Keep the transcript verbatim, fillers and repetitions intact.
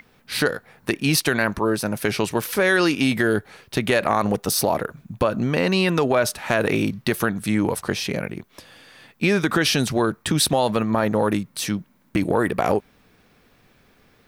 Sure, the Eastern emperors and officials were fairly eager to get on with the slaughter, but many in the West had a different view of Christianity. Either the Christians were too small of a minority to be worried about,